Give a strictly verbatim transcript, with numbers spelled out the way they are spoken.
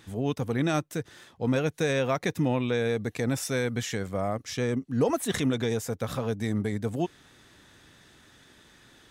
אבל הנה את אומרת רק אתמול בכנס בשבע, שלא מצליחים לגייס את החרדים בהידברות.